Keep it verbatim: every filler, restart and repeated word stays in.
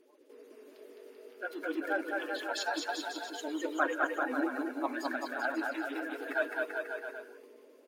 La totalitat de les façanes són de paret amb les cascades de